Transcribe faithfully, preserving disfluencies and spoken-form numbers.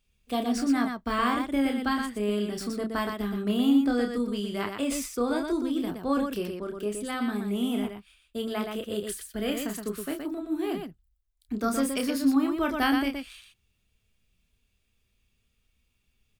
que no es una parte del pastel, no es un departamento de tu vida, es toda tu vida. ¿Por qué? Porque es la manera en la que expresas tu fe como mujer. Entonces, eso es muy importante